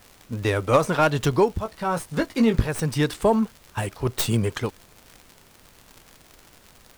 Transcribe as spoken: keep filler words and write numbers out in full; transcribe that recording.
Der Börsenradio To Go Podcast wird Ihnen präsentiert vom Heiko Theme Club.